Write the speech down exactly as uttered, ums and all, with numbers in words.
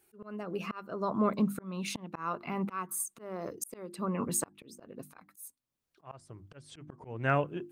one that we have a lot more information about, and that's the serotonin receptors that it affects. Awesome. That's super cool. Now,